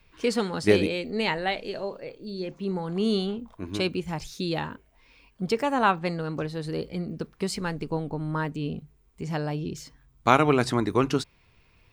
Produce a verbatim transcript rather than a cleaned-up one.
Ξέρεις όμως, δηλαδή... ε, ναι, αλλά ε, ε, η επιμονή mm-hmm. και η πειθαρχία δεν καταλαβαίνουμε πολλές φορές ότι είναι το πιο σημαντικό κομμάτι της αλλαγής. Πάρα πολύ σημαντικό.